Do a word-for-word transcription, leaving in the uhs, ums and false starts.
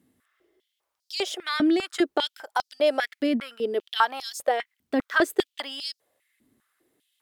किश मामलें च पक्ख अपने मतभेदें गी निपटाने आस्तै तटस्थ त्रिये